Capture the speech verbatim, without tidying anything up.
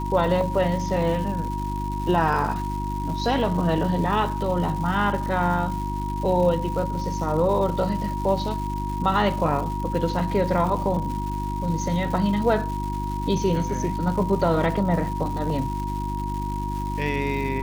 cuáles pueden ser la, no sé, los modelos de laptop, las marcas o el tipo de procesador, todas estas cosas más adecuados, porque tú sabes que yo trabajo con, con diseño de páginas web y sí necesito okay. una computadora que me responda bien. Eh,